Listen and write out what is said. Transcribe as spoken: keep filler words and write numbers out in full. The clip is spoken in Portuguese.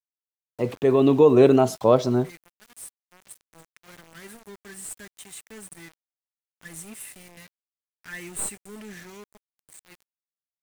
É que pegou no goleiro, nas costas, né? Mais um gol para as estatísticas dele. Mas enfim, né? Aí o segundo jogo foi